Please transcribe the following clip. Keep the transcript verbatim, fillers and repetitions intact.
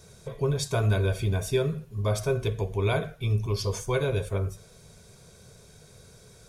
Un estándar de afinación bastante popular incluso fuera de Francia.